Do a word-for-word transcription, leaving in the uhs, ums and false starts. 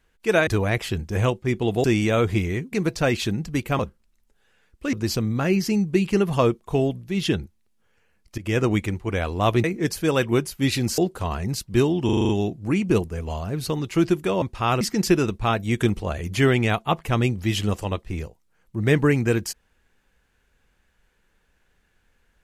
G'day to Action to help people of all C E O here. Invitation to become a please this amazing beacon of hope called Vision. Together we can put our love in. It's Phil Edwards. Visions all kinds build or rebuild their lives on the truth of God. Part of, please consider the part you can play during our upcoming Visionathon appeal, remembering that it's